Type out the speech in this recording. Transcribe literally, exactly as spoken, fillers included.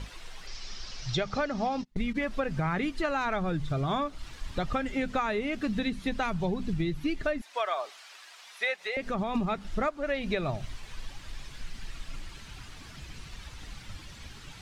जखन हम फ्रीवे पर गाड़ी चला रहल छलहुँ तखन एकाएक दृश्यता बहुत बेसी खसि पड़ल। से देख हम हतप्रभ रहि गेलहुँ।